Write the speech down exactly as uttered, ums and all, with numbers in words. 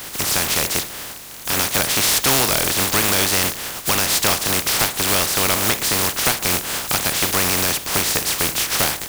instantiated. And I can actually store those and bring those in when I start a new track as well. So when I'm mixing or tracking, I can actually bring in those presets for each track.